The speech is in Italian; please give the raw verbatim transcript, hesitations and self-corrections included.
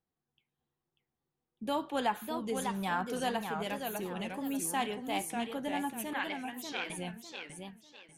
Dopo la fu Dopo designato, la fu designato dalla Federazione commissario tecnico della nazionale francese.